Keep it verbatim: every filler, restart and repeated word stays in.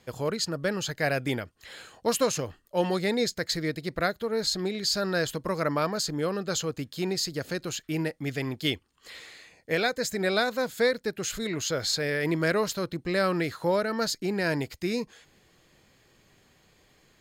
χωρίς να μπαίνουν σε καραντίνα. Ωστόσο, ομογενείς ταξιδιωτικοί πράκτορες μίλησαν στο πρόγραμμά μας, σημειώνοντας ότι η κίνηση για φέτος είναι μηδενική. Ελάτε στην Ελλάδα, φέρτε τους φίλους σας, ενημερώστε ότι πλέον η χώρα μας είναι ανοιχτή